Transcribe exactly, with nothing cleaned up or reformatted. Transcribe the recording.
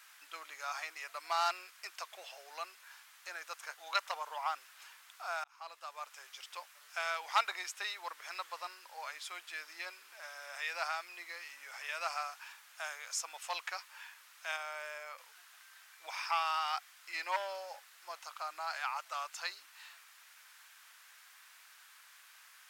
dawliga ahayn iyo dhamaan inta ku howlan inay dadka uga tabarucaan xaaladda abaarta ee jirto waxaan dhageystay warbixino badan oo ay soo jeediyeen hay'adaha amniga iyo hay'adaha samafalka waxa inoo mataqaanaa ee cadaatay